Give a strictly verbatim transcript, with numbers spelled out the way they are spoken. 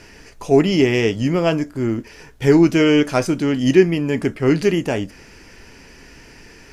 거리에 유명한 그 배우들, 가수들 이름 있는 그 별들이 다 있...